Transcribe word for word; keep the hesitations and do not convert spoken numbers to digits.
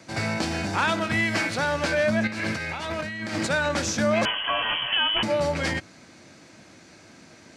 I'm leaving town, baby. I'm leaving town to show.